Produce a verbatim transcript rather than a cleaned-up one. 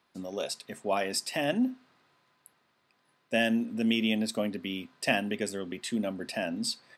in the list. If y is ten, then the median is going to be ten because there will be two number tens.